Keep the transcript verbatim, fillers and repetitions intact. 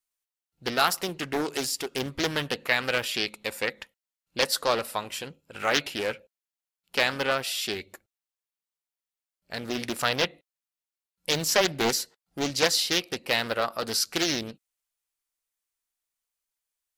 The last thing to do is to implement a camera shake effect. Let's call a function right here, camera shake, and we'll define it. Inside this, we'll just shake the camera or the screen